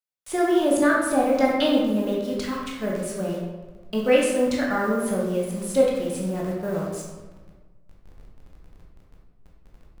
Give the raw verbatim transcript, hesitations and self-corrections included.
Sylvia has not said or done anything to make you talk to her this way. And Grace linked her arm with Sylvia's and stood facing the other girls.